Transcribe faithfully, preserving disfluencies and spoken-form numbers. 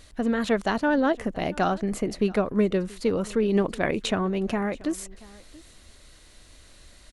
As a matter of that, I like the Bear Garden since we got rid of two or three not very charming characters.